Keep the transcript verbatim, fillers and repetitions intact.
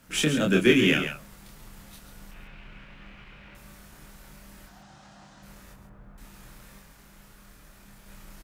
Of the video.